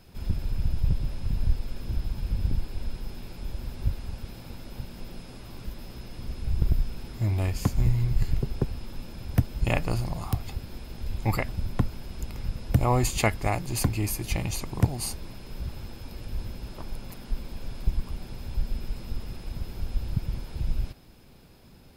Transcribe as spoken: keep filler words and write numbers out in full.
And I think, yeah, it doesn't allow it. Okay. I always check that just in case they change the rules.